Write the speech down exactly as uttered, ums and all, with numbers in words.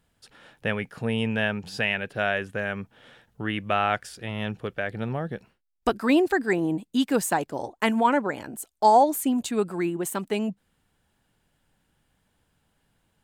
Then we clean them, sanitize them, rebox, and put back into the market. But Green for Green, EcoCycle, and Wana Brands all seem to agree with something